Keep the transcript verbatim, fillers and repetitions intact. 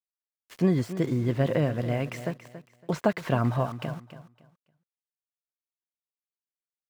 fnyste Iver överlägset och stack fram hakan.